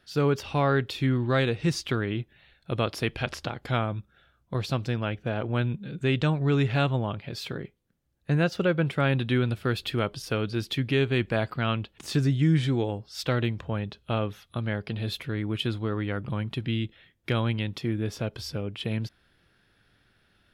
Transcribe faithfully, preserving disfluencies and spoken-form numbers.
So it's hard to write a history about, say, pets dot com or something like that when they don't really have a long history. And that's what I've been trying to do in the first two episodes, is to give a background to the usual starting point of American history, which is where we are going to be going into this episode, James.